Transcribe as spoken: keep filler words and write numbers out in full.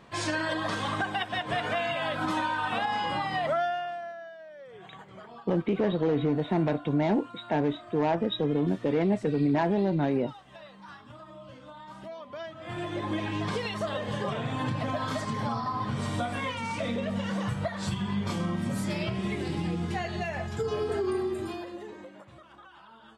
L'antiga església de Sant Bartomeu estava situada sobre una carena que dominava l'Anoia.